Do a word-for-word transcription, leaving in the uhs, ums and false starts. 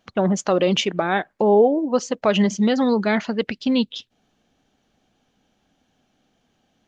que é um restaurante e bar, ou você pode, nesse mesmo lugar, fazer piquenique.